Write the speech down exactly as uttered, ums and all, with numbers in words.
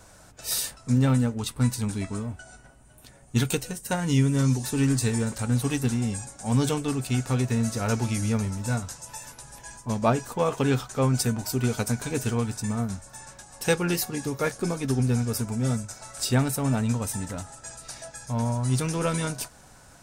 음량은 약 오십 퍼센트 정도이고요. 이렇게 테스트한 이유는 목소리를 제외한 다른 소리들이 어느 정도로 개입하게 되는지 알아보기 위함입니다. 어, 마이크와 거리가 가까운 제 목소리가 가장 크게 들어가겠지만 태블릿 소리도 깔끔하게 녹음되는 것을 보면 지향성은 아닌 것 같습니다. 어, 이 정도라면